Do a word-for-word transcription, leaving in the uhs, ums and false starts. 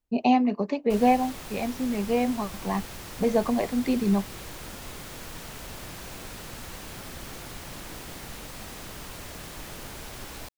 Như em thì có thích về game không? Thì em xin về game, hoặc là bây giờ công nghệ thông tin thì nó